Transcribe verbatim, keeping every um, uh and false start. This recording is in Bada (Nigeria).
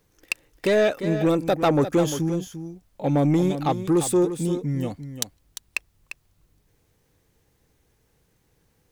Ke unggulan tata mo cuan su omami abloso ni nyo.